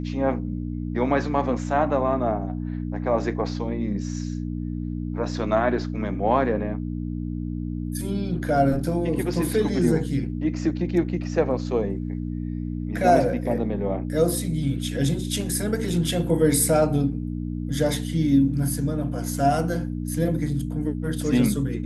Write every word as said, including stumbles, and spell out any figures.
tinha, deu mais uma avançada lá na, naquelas equações fracionárias com memória, né? Sim, cara, eu tô, O que que você tô feliz descobriu? aqui. O que que, se- o que, que, o que que se avançou aí? Me dá uma Cara, explicada é, melhor. é o seguinte, a gente tinha, você lembra que a gente tinha conversado, já acho que na semana passada, você lembra que a gente conversou já Sim, sobre